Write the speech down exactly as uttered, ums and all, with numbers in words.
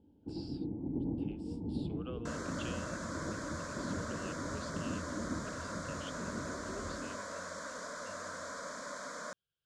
tastes sort of like a gin, tastes sort of like whiskey, but it's actually